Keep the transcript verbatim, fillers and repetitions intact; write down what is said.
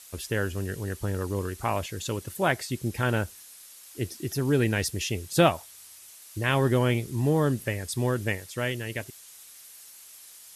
upstairs when you're when you're playing with a rotary polisher. So with the Flex, you can kind of, it's it's a really nice machine. So now we're going more advanced, more advanced, right? Now you got the